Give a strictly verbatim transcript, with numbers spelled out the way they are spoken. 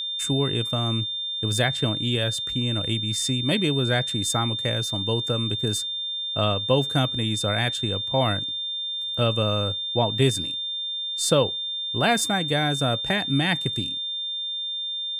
sure if um it was actually on E S P N or A B C. Maybe it was actually simulcast on both of them, because uh, both companies are actually a part of uh, Walt Disney. So last night, guys, uh, Pat McAfee